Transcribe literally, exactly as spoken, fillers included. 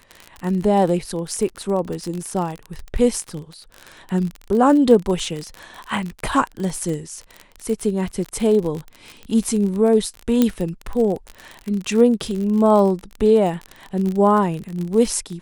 and there they saw six robbers inside with pistols and blunderbushes and cutlasses, sitting at a table, eating roast beef and pork, and drinking mulled beer and wine and whiskey